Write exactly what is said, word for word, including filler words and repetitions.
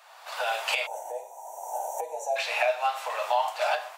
uh, came. Pig. Uh, pig has actually had one for a long time.